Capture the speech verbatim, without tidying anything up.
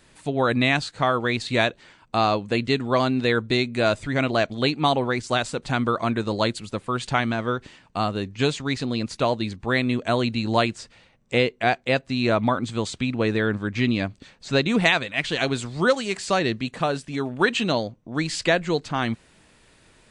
for a NASCAR race yet. Uh, they did run their big uh, three hundred lap late model race last September under the lights. It was the first time ever. Uh, they just recently installed these brand new L E D lights at, at the uh, Martinsville Speedway there in Virginia. So they do have it. Actually, I was really excited because the original rescheduled time